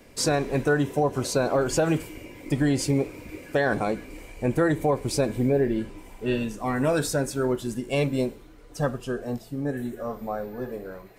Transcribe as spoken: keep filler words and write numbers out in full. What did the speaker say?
percent and thirty-four percent, or seventy degrees Fahrenheit and thirty-four percent humidity is on another sensor, which is the ambient temperature and humidity of my living room.